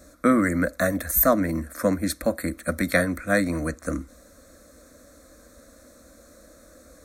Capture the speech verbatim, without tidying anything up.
Urim and Thummim from his pocket and began playing with them.